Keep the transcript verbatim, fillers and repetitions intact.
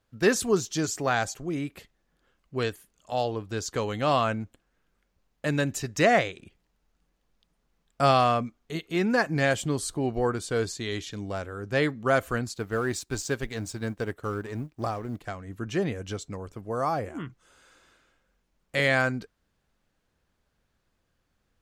this was just last week with all of this going on. And then today, um, in that National School Board Association letter, they referenced a very specific incident that occurred in Loudoun County, Virginia, just north of where I am. Hmm. And